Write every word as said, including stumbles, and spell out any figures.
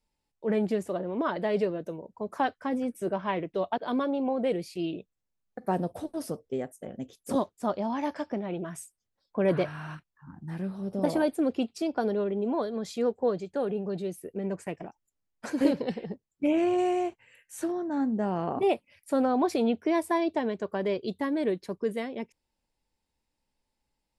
オレンジジュースとかでもまあ大丈夫だと思う。このか果実が入るとあと甘みも出るし、やっぱあの酵素ってやつだよね、きっと。そうそう、柔らかくなります、これで。ああ、なるほど。私はいつもキッチンカーの料理にも、もう塩麹とリンゴジュース、めんどくさいから。えー、そうなんだ。で、そのもし肉野菜炒めとかで炒める直前、焼き